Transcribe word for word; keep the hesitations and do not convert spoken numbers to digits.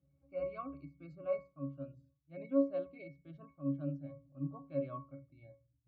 Carry out specialised functions, यानी जो cell के स्पेशल फंक्शंस हैं उनको कैरी आउट करती है।